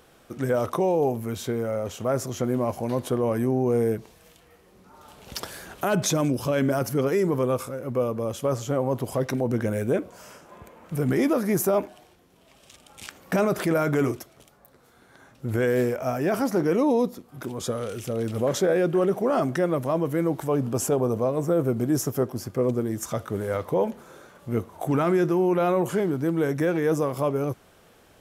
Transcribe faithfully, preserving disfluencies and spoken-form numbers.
ליעקב, ושהשבע עשרה שנים האחרונות שלו היו, עד שם הוא חי מעט ורעים, אבל בשבע עשרה שנים האחרונות הוא חי כמו בגן עדן. ומאידך גיסא, כאן מתחילה הגלות. והיחס לגלות, כמו שזה הרי דבר שהיה ידוע לכולם, כן, אברהם אבינו כבר התבשר בדבר הזה, ובלי ספק הוא סיפר את זה ליצחק וליעקב, וכולם ידעו לאן הולכים, יודעים לגר יהיה זרעך בארץ.